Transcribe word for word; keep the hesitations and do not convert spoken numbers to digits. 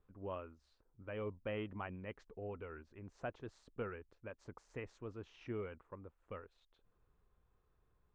It was. They obeyed my next orders in such a spirit that success was assured from the first.